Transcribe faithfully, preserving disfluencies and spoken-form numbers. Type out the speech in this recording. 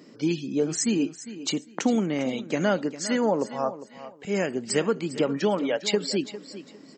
di yangsi chitune yana ge tseol pha pheya ge zebadi gamjol ya chepsi